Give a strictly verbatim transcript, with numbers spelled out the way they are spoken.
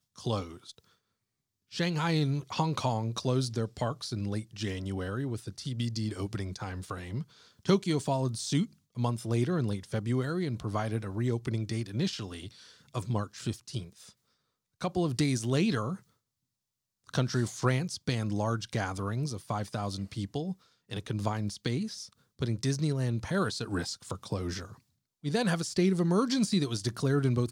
closed. Shanghai and Hong Kong closed their parks in late January with a T B D opening time frame. Tokyo followed suit a month later in late February and provided a reopening date initially of March fifteenth. A couple of days later, the country of France banned large gatherings of five thousand people in a confined space, putting Disneyland Paris at risk for closure. We then have a state of emergency that was declared in both